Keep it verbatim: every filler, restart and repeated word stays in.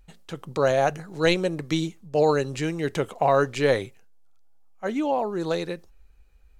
took Brad. Raymond B. Boren Junior took R J. Are you all related?